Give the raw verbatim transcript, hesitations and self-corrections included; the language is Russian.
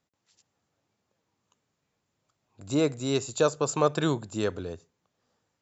где где сейчас посмотрю где блядь